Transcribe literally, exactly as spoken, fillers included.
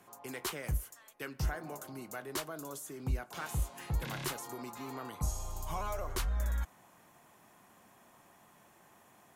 in a cave. Them try mock me, but they never know say me I pass. Them I test for me green mommy. Hold on.